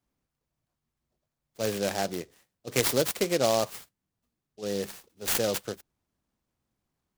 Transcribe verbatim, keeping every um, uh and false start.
Pleasure to have you. Okay, so let's kick it off with the sales per